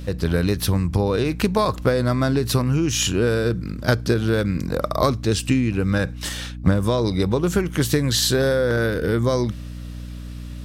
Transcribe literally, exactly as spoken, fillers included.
etter litt sånn på, ikke bakbeina, men litt sånn hus uh, etter um, alt det styret med, med valget, både fylkestingsvalg uh,